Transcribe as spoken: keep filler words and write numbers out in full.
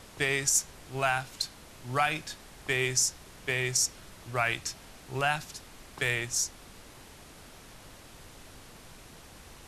bass, left, right, bass, bass, right, left, bass.